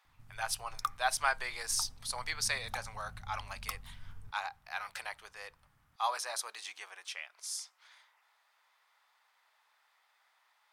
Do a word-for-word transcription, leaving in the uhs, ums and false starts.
And that's one. That's my biggest. So when people say it doesn't work, I don't like it. I I don't connect with it. I always ask, "What did you give it a chance?"